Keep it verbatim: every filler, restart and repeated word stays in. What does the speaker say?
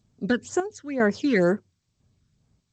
But since we are here,